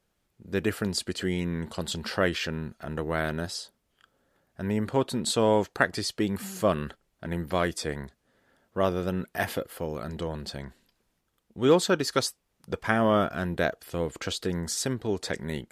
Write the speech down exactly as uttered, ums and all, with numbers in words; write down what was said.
the difference between concentration and awareness, and the importance of practice being fun and inviting, rather than effortful and daunting. We also discussed the power and depth of trusting simple techniques